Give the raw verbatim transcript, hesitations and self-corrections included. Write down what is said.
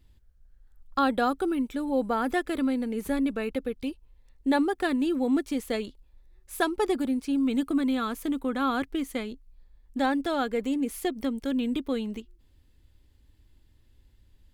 ఆ డాక్యుమెంట్లు ఓ బాధాకరమైన నిజాన్ని బయటపెట్టి, నమ్మకాన్ని వమ్ము చేశాయి, సంపద గురించి మిణుకుమనే ఆశను కూడా ఆర్పేశాయి, దాంతో ఆ గది నిశ్శబ్దంతో నిండిపోయింది.